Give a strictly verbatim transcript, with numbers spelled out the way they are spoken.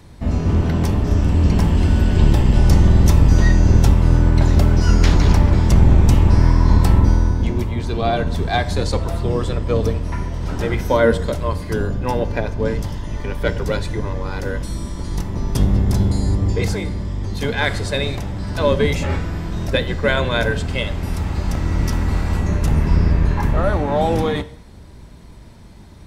You would use the ladder to access upper floors in a building. Maybe fires cutting off your normal pathway. You can effect a rescue on a ladder. Basically, to access any elevation that your ground ladders can't. All right, we're all the way